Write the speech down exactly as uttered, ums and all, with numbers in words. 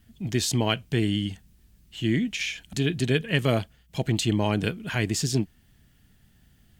this might be huge? Did it, did it ever pop into your mind that, hey, this isn't